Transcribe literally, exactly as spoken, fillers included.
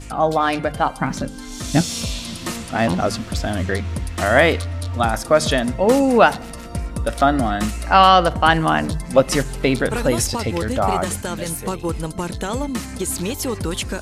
aligned with that process. Yeah, I a thousand percent agree. All right, last question. Oh, the fun one. Oh, the fun one. What's your favorite place to take your dog in the city?